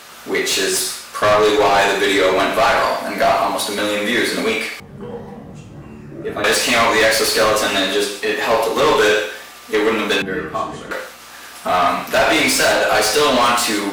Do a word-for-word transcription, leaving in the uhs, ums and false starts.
which is probably why the video went viral and got almost a million views in a week. If I just came out with the exoskeleton and just it helped a little bit, it wouldn't have been very popular. Um, that being said, I still want to